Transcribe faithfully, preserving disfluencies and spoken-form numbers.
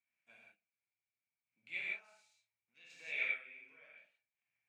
Give us this day our daily bread,